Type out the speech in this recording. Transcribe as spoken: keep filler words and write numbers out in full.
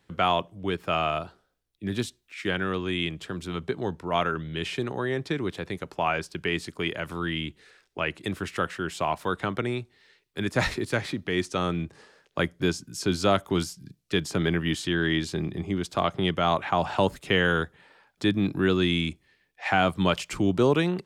about with, uh, you know, just generally in terms of a bit more broader mission oriented, which I think applies to basically every like infrastructure software company. And it's actually, it's actually based on like this. So Zuck was did some interview series and, and he was talking about how healthcare didn't really have much tool building